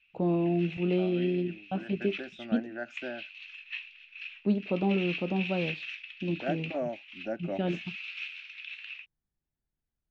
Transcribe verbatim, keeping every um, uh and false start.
qu'on Ah voulait oui, pas vous avez fêter tout fêté de son suite. anniversaire. Oui, pendant le pendant le voyage, donc heu, D'accord, de d'accord. faire les